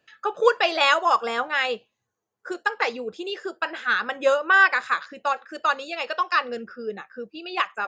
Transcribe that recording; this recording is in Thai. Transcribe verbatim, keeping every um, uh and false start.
ก็พูดไปแล้วบอกแล้วไงคือตั้งแต่อยู่ที่นี่คือปัญหามันเยอะมากอะค่ะคือตอนคือตอนนี้ยังไงก็ต้องการเงินคืนอะคือพี่ไม่อยากจะ